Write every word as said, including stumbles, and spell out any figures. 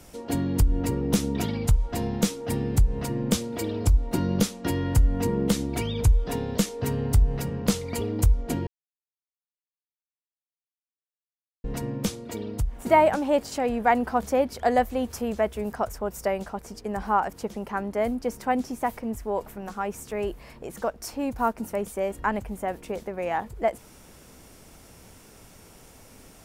Today I'm here to show you Wren Cottage, a lovely two bedroom Cotswold stone cottage in the heart of Chipping Campden, just twenty seconds walk from the high street. It's got two parking spaces and a conservatory at the rear. Let's